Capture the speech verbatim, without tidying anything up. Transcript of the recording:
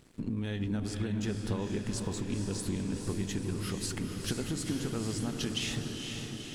mieli na względzie to, w jaki sposób inwestujemy w powiecie wieruszowskim. Przede wszystkim trzeba zaznaczyć